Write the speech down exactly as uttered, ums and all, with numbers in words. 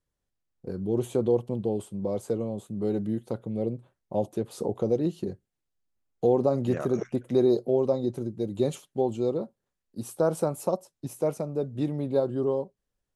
E, Borussia Dortmund olsun, Barcelona olsun böyle büyük takımların altyapısı o kadar iyi ki. Oradan Ya getirdikleri, oradan getirdikleri genç futbolcuları istersen sat, istersen de bir milyar euro